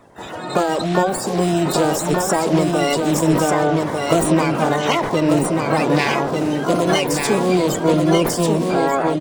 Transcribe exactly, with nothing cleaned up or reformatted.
but mostly just excitement that even though that's not going to happen right now, in the next two years, we're looking for